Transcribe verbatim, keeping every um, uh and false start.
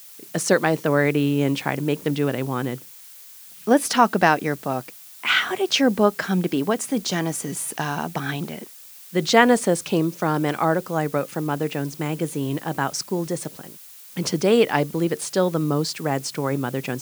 assert my authority and try to make them do what I wanted. Let's talk about your book. How did your book come to be? What's the genesis uh, behind it? The genesis came from an article I wrote for Mother Jones Magazine about school discipline. And to date, I believe it's still the most read story Mother Jones